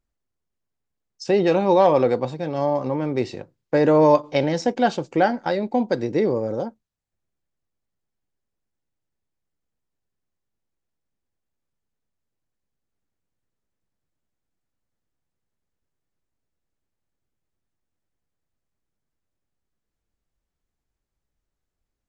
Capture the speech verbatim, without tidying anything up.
Sí, yo lo he jugado, lo que pasa es que no, no me envicia. Pero en ese Clash of Clans hay un competitivo, ¿verdad?